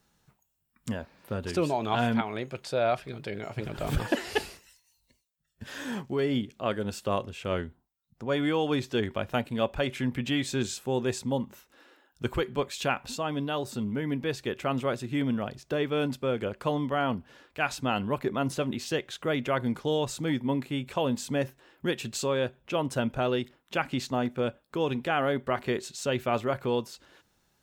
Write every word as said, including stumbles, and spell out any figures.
Yeah, fair dues. Still not enough, um, apparently, but uh, I think I'm doing it. I think I've done enough. We are going to start the show the way we always do, by thanking our Patreon producers for this month. The QuickBooks chap, Simon Nelson, Moomin Biscuit, Trans Rights are Human Rights, Dave Ernsberger, Colin Brown, Gasman, Rocketman seventy-six, Grey Dragon Claw, Smooth Monkey, Colin Smith, Richard Sawyer, John Tempelli, Jackie Sniper, Gordon Garrow, brackets, Safe As Records,